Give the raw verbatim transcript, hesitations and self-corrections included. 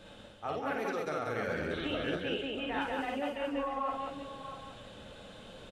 ¿Alguna anécdota en la feria de libros? Sí, sí, sí, mira, una, yo tengo